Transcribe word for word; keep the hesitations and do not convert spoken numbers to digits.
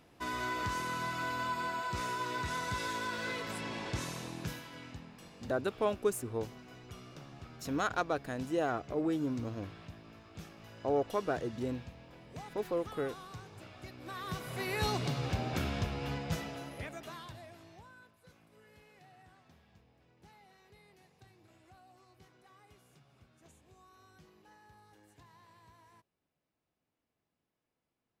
Dadepɔnkɔ si hɔ. Chima abakande a ɔwɔ enyim no ho. Ɔwɔ kɔba ebien. Foforo kor.